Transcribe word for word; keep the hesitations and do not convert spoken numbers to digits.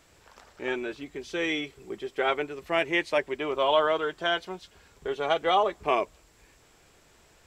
And as you can see, we just drive into the front hitch like we do with all our other attachments. There's a hydraulic pump.